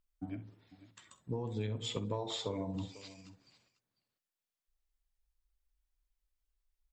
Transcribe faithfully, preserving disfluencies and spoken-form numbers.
Lūdzu jūsu balsojumu.